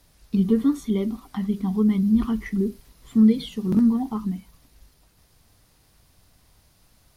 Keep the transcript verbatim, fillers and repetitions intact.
Il devint célèbre avec un remède miraculeux fondé sur l'onguent armer.